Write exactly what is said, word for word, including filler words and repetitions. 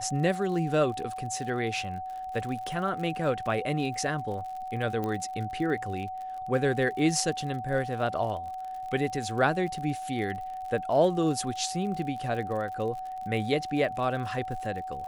Never leave out of consideration that we cannot make out by any example, in other words empirically, whether there is such an imperative at all, but it is rather to be feared that all those which seem to be categorical may yet be at bottom hypothetical.